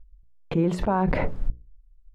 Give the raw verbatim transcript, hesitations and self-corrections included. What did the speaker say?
Kælspark